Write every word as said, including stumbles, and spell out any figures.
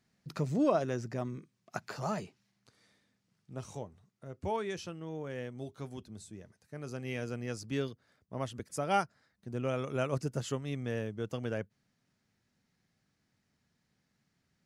קבוע, אלא זה גם אקראי. נכון. פה יש לנו uh, מורכבות מסוימת. כן? אז אני, אז אני אסביר ממש בקצרה, כדי לא להעלות את השומעים uh, ביותר מדי.